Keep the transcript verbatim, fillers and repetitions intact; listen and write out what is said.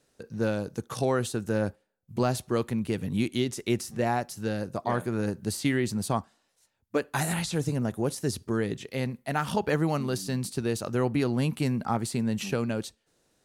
the the chorus of the blessed, broken, given. You, it's it's that the the arc yeah. of the the series and the song. But I, I started thinking, like, what's this bridge? And and I hope everyone listens to this. There will be a link in, obviously, in the show notes.